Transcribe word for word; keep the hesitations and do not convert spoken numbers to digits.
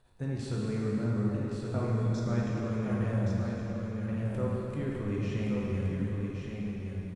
Then he suddenly remembered that he how he was going to join their hands, and he felt fearfully ashamed of him.